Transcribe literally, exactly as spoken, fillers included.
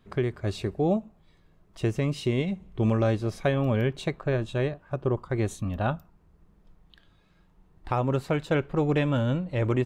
클릭하시고 재생 시 노멀라이저 사용을 체크하도록 하겠습니다. 다음으로 설치할 프로그램은 에브리